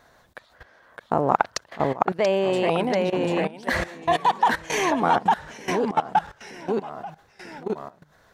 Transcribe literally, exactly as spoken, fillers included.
A lot. A lot. They, train they, train. Come on. Come on. Come on. Come on.